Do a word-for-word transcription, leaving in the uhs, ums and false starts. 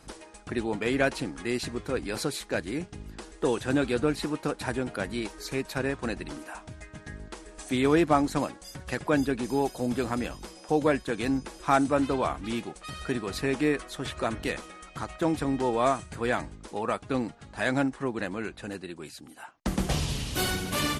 그리고 매일 아침 네 시부터 여섯 시까지 또 저녁 여덟 시부터 자정까지 세 차례 보내드립니다. 브이오에이 방송은 객관적이고 공정하며 포괄적인 한반도와 미국 그리고 세계 소식과 함께 각종 정보와 교양, 오락 등 다양한 프로그램을 전해드리고 있습니다.